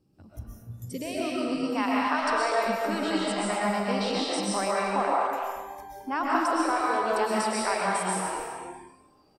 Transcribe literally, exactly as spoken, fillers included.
Today we'll be looking at how to write conclusions and recommendations for a report. Now comes the part where we demonstrate our insight.